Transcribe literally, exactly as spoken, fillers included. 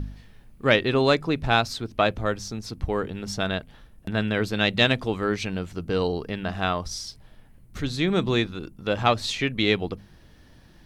Right. It'll likely pass with bipartisan support in the Senate, and then there's an identical version of the bill in the House. Presumably, the, the House should be able to